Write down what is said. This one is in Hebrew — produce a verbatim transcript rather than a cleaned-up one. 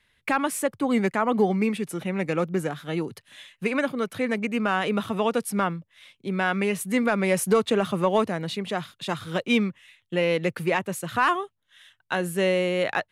כמה סקטורים וכמה גורמים שצריכים לגלות בזה אחריות. ואם אנחנו נתחיל, נגיד, עם, ה, עם החברות עצמם, עם המייסדים והמייסדות של החברות, האנשים שאח, שאחראים לקביעת השכר, אז